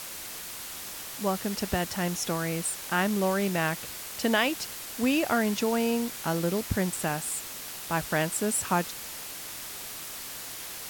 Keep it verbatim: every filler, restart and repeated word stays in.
Welcome to Bedtime Stories. I'm Lori Mack. Tonight, we are enjoying A Little Princess by Frances Hodgson.